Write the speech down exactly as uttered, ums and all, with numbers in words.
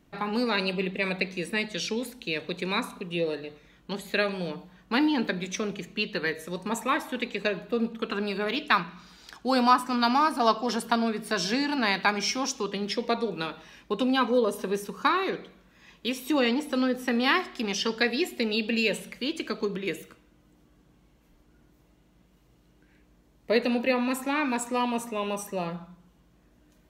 Помыла, они были прямо такие, знаете, жесткие, хоть и маску делали, но все равно. Моментом, девчонки, впитывается. Вот масла все-таки, кто-то мне говорит там, ой, маслом намазала, кожа становится жирная, там еще что-то, ничего подобного. Вот у меня волосы высыхают, и все, и они становятся мягкими, шелковистыми, и блеск. Видите, какой блеск? Поэтому прям масла, масла, масла, масла.